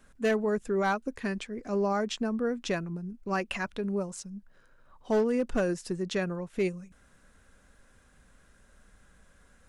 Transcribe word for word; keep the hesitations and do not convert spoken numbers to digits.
There were throughout the country a large number of gentlemen, like Captain Wilson, wholly opposed to the general feeling.